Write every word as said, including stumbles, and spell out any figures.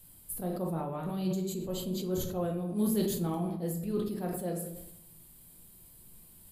strajkowała. Moje dzieci poświęciły szkołę muzyczną, zbiórki harcerskie.